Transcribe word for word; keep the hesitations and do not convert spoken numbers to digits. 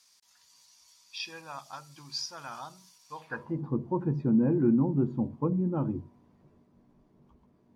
Sheila Abdus-Salaam porte à titre professionnel le nom de son premier mari.